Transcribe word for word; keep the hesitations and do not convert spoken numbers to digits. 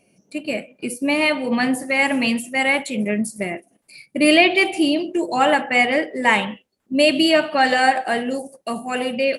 ठीक है, इसमें है वुमेन्स वेयर, मेंस वेयर है, children's wear. Relate a theme to all apparel line. Maybe a color, a look, a holiday,